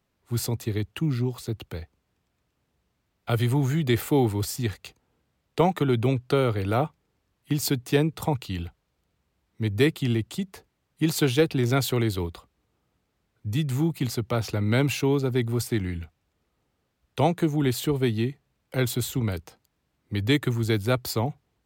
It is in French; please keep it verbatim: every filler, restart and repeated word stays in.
vous sentirez toujours cette paix. Avez-vous vu des fauves au cirque? Tant que le dompteur est là, ils se tiennent tranquilles. Mais dès qu'il les quitte, ils se jettent les uns sur les autres. Dites-vous qu'il se passe la même chose avec vos cellules. Tant que vous les surveillez, elles se soumettent. Mais dès que vous êtes absent,